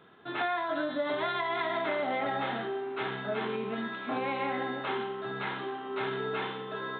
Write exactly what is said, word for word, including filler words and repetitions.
never there, or even care.